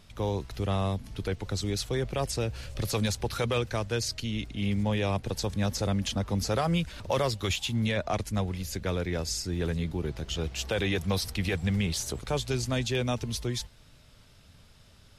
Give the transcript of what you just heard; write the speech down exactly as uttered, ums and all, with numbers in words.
która tutaj pokazuje swoje prace, pracownia Spod Hebelka, deski i moja pracownia ceramiczna Koncerami oraz gościnnie Art na ulicy Galeria z Jeleniej Góry, także cztery jednostki w jednym miejscu. Każdy znajdzie na tym stoisku